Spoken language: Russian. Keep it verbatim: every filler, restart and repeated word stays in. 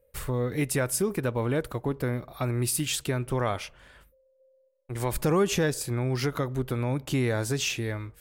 эти отсылки добавляют какой-то мистический антураж. Во второй части, ну, уже как будто, ну, окей, а зачем?